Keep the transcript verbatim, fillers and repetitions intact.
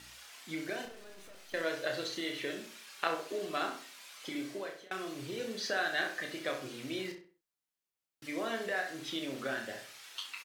Uganda Manufacturers Association au umma kilikuwa chama muhimu sana katika kuhimiza viwanda nchini Uganda.